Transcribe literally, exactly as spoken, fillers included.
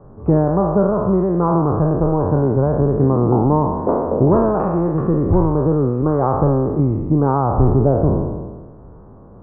كمصدر رسمي للمعلومة خلينا نسموها خلينا إجراءات ولكن مالوزمون ولا واحد يهز التليفون ومازالوا الجماعة في الاجتماعات في انتظار